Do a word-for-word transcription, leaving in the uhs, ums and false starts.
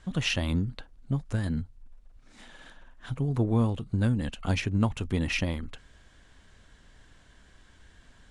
Not ashamed, not then. Had all the world known it, I should not have been ashamed.